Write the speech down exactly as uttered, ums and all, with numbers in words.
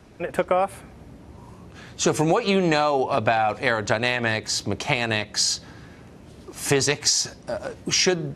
it took off? So from what you know about aerodynamics, mechanics, physics, uh, should